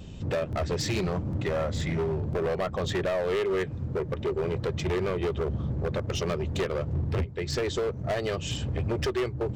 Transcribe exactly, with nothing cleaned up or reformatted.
asesino que ha sido por lo más considerado héroe por el Partido Comunista Chileno y otros, otras personas de izquierda. treinta y seis años es mucho tiempo